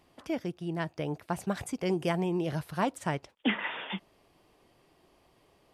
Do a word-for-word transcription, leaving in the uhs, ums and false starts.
Der Regina Denk, was macht sie denn gerne in ihrer Freizeit?